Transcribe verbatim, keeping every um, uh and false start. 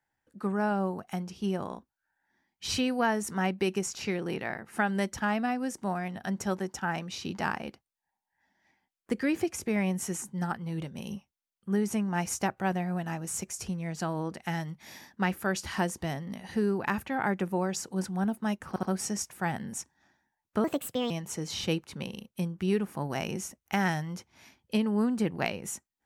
grow and heal. She was my biggest cheerleader from the time I was born until the time she died. The grief experience is not new to me. Losing my stepbrother when I was sixteen years old and my first husband, who after our divorce was one of my closest friends. Both experiences shaped me in beautiful ways and in wounded ways.